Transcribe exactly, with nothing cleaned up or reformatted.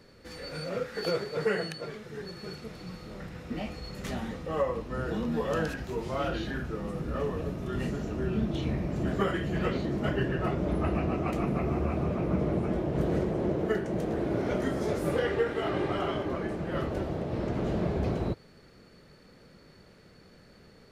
Next stop. Oh man, I'm I ain't gonna lie to you, dog. I was listening to this.